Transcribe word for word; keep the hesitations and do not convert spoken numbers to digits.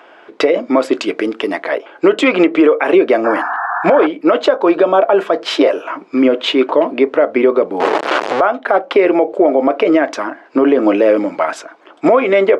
te mosetie piny Kenya kae. Notiyo higni piero ariyo gi ang'wen. Moi nochako higa mar aluf achiel mia ochiko gi prabiriyo gaboro bang' ka ker mokwongo ma Kenyatta noleng'o lewe Mombasa. Moi ne